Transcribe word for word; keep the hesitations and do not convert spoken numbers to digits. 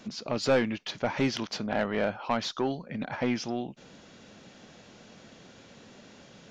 are zoned to the Hazleton Area High School in Hazle.